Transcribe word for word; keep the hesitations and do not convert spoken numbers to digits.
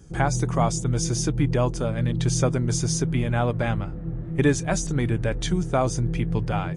passed across the Mississippi Delta and into southern Mississippi and Alabama. It is estimated that two thousand people died.